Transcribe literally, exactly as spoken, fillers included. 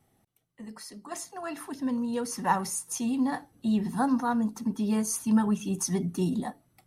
Deg useggas n walef u tmenmiya u sebɛa u settin, yebda nḍam n tmedyazt imawit yettbeddil.